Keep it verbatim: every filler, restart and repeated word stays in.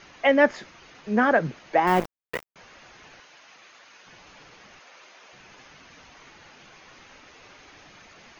And that's not a bad thing.